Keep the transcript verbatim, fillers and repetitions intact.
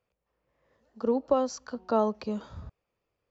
группа скакалки